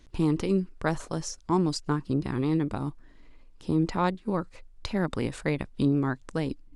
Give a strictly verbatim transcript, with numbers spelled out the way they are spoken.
Panting, breathless, almost knocking down Annabelle, came Todd York, terribly afraid of being marked late.